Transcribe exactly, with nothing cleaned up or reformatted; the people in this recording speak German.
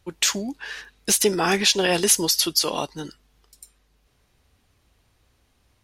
Otoo ist dem magischen Realismus zuzuordnen.